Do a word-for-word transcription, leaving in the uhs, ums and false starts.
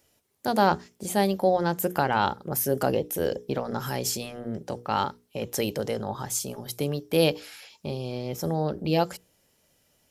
ただ、実際にこう夏から、まあ、数ヶ月いろんな配信とか、えーツイートでの発信をしてみて、えーそのリアク